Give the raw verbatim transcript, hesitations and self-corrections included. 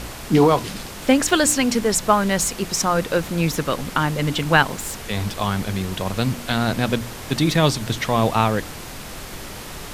You're welcome. Thanks for listening to this bonus episode of Newsable. I'm Imogen Wells. And I'm Emil Donovan. Uh, now, the, the details of this trial are